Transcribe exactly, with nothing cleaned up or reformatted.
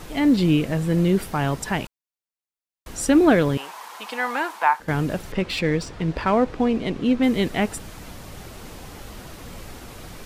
P N G as the new file type. Similarly, you can remove background of pictures in PowerPoint and even in Excel.